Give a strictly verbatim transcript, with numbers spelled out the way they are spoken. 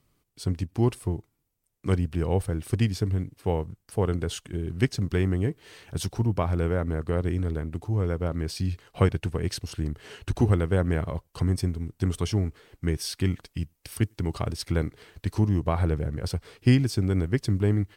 som de burde få, når de bliver overfaldet, fordi de simpelthen får, får den der øh, victim blaming, ikke? Altså kunne du bare have lavet være med at gøre det ene eller andet. Du kunne have lavet være med at sige højt, at du var eks-muslim. Du kunne have lavet være med at komme ind til en demonstration med et skilt i et frit demokratisk land. Det kunne du jo bare have lavet være med. Altså hele tiden den der victim blaming,